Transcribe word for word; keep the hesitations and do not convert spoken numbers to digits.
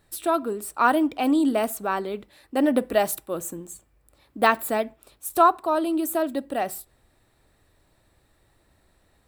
struggles aren't any less valid than a depressed person's. That said, stop calling yourself depressed.